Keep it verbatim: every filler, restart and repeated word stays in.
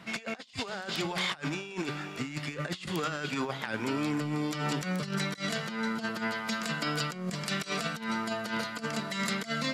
أشواقي وحنيني فيك أشواقي وحنيني